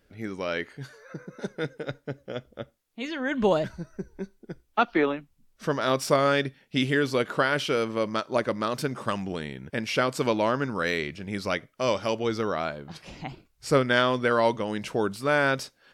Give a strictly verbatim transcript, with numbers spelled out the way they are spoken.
He's like... He's a rude boy. I feel him. From outside, he hears a crash of a, like a mountain crumbling and shouts of alarm and rage. And he's like, oh, Hellboy's arrived. Okay. So now they're all going towards that.